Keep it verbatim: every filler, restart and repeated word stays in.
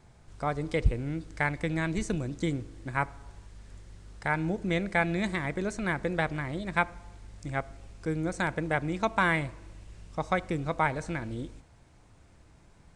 ก็สังเกตเห็นการกึ่งงานที่เสมือนจริงนะครับการมูฟเมนต์การเนื้อหาเป็นลักษณะเป็นแบบไหนนะครับนี่ครับกึ่งลักษณะเป็นแบบนี้เข้าไปค่อยๆกึ่งเข้าไปลักษณะนี้